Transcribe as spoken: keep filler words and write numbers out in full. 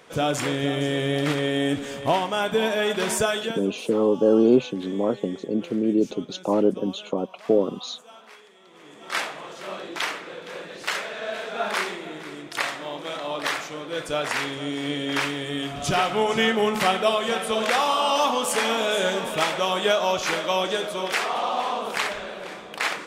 They show variations in markings intermediate to the spotted and striped forms.